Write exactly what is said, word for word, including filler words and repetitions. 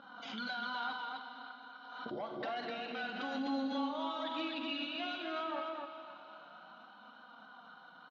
وكلمة الله هي